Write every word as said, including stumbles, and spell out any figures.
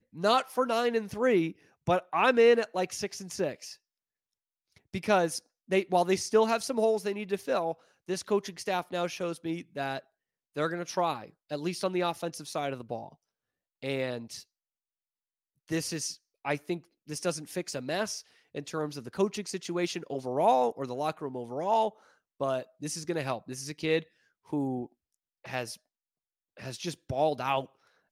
not for nine and three, but I'm in at like six and six because they, while they still have some holes they need to fill, this coaching staff now shows me that they're going to try, at least on the offensive side of the ball. And this is, I think this doesn't fix a mess in terms of the coaching situation overall or the locker room overall, but this is going to help. This is a kid who has, has just balled out